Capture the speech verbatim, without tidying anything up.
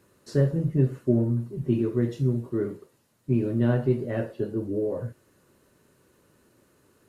Seven who formed the original group reunited after the war.